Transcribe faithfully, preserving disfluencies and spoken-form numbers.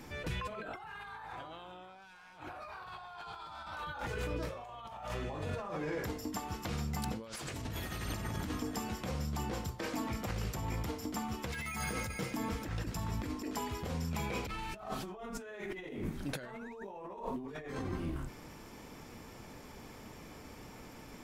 완전 잘하네. 자, 두 번째 게임. Okay. 한국어로 노래 부르기.